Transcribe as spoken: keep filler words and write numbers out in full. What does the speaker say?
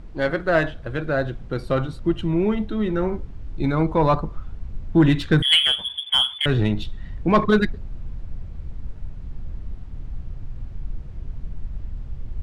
É verdade, é verdade. O pessoal discute muito e não, e não coloca políticas pra gente. Uma coisa